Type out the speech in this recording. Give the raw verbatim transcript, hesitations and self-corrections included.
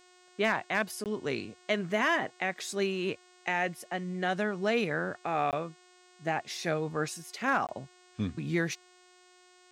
Yeah, absolutely. And that actually adds another layer of that show versus tell. Hmm. You're